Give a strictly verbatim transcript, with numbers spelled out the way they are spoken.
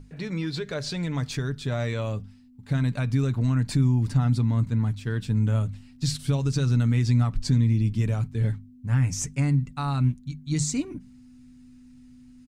I do music. I sing in my church. I uh, kind of I do like one or two times a month in my church, and uh, just saw this as an amazing opportunity to get out there. Nice. And um, you, you seem